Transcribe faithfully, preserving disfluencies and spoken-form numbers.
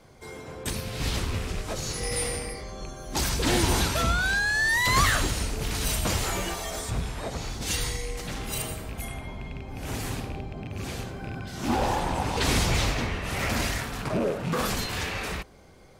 Torment!